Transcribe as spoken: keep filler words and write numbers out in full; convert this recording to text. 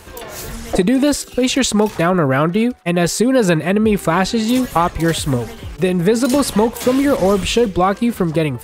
To do this, place your smoke down around you, and as soon as an enemy flashes you, pop your smoke. The invisible smoke from your orb should block you from getting